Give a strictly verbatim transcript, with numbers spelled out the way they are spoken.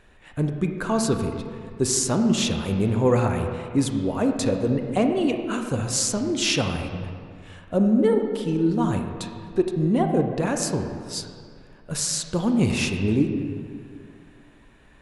And because of it, the sunshine in her eye is whiter than any other sunshine, a milky light that never dazzles, astonishingly